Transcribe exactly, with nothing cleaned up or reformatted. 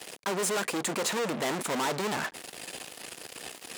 I was lucky to get hold of them for my dinner.